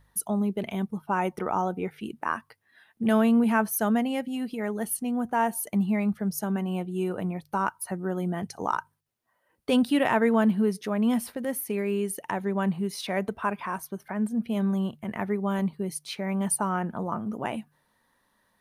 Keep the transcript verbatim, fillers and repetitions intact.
has only been amplified through all of your feedback. Knowing we have so many of you here listening with us and hearing from so many of you and your thoughts have really meant a lot. Thank you to everyone who is joining us for this series, everyone who's shared the podcast with friends and family, and everyone who is cheering us on along the way.